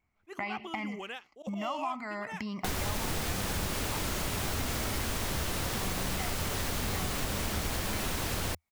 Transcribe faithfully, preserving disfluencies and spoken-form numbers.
right? And no longer being available.